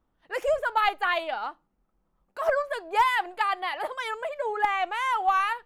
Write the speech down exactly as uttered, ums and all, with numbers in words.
แล้วคิดสบายใจเหรอก็รู้สึกแย่เหมือนกันน่ะแล้วทำไมมันไม่ดูแลแม่วะ